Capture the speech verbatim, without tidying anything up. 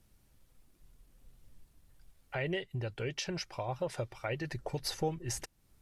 Eine in der deutschen Sprache verbreitete Kurzform ist